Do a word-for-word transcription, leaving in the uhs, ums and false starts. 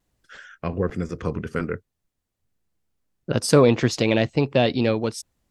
uh, working as a public defender. That's so interesting. And I think that, you know, what's